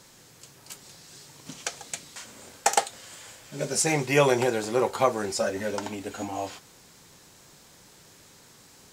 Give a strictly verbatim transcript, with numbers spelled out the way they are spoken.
I got the same deal in here. There's a little cover inside of here that we need to come off.